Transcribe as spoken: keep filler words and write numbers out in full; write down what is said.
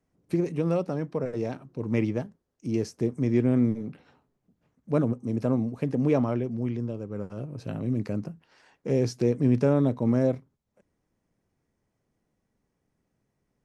Fíjate, yo andaba también por allá, por Mérida, y este, me dieron, bueno, me me invitaron gente muy amable, muy linda de verdad, o sea, a mí me encanta. Este, me invitaron a comer